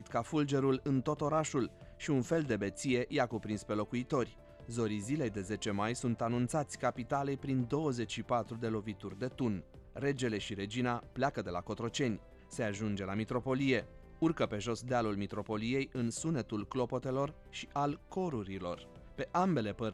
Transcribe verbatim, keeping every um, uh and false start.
ca fulgerul în tot orașul și un fel de beție i-a cuprins pe locuitori. Zorii zilei de zece mai sunt anunțați capitalei prin douăzeci și patru de lovituri de tun. Regele și regina pleacă de la Cotroceni, se ajunge la Mitropolie, urcă pe jos dealul Mitropoliei în sunetul clopotelor și al corurilor. Pe ambele părți